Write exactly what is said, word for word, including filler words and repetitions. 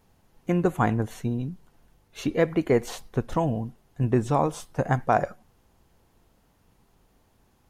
In the final scene, she abdicates the throne and dissolves the empire.